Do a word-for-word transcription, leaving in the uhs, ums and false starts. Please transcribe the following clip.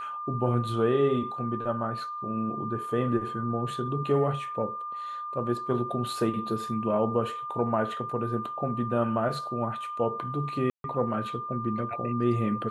o Born Way combina mais com o Defender, Fear Monster do que o Art Pop. Talvez pelo conceito assim do álbum, acho que Chromatica, por exemplo, combina mais com o Art Pop do que Chromatica combina com o Mayhem, por